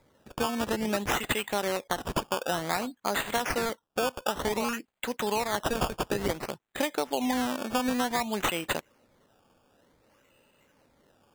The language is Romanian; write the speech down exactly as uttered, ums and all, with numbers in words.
la un eveniment și cei care participă online, aș vrea să pot oferi tuturor aceeași experiență. Cred că vom, vom inova mulți aici.